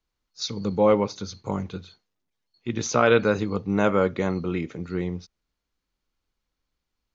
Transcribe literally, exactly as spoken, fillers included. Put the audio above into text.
So the boy was disappointed. He decided that he would never again believe in dreams.